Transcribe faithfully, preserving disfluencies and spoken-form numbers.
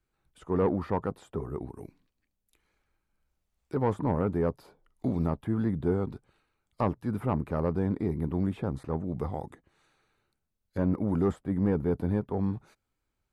skulle ha orsakat större oro. Det var snarare det att onaturlig död alltid framkallade en egendomlig känsla av obehag. En olustig medvetenhet om